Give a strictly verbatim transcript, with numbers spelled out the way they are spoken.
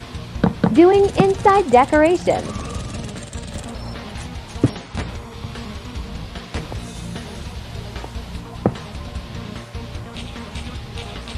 Doing inside decorations.